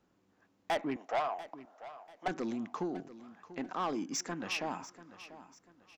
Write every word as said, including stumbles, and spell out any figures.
Edwin Brown, Madeline Koh, and Ali Iskandar Shah.